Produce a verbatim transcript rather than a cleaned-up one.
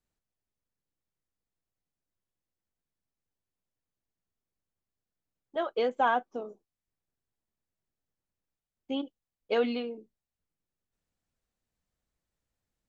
Não, exato. Sim, eu li.